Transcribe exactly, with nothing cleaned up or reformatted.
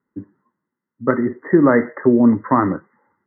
but it's too late to warn primates.